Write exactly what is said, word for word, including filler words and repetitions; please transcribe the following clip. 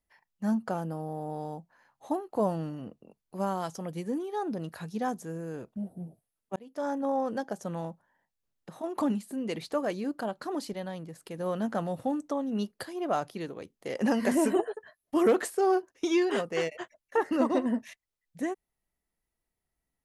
なんかあのー香港はそのディズニーランドに限らず、うんうん。割とあの、なんかその、香港に住んでる人が言うからかもしれないんですけど、なんかもう本当にみっかいいれば飽きるとか言って、なんかすごいボロクソ言うので、あの、全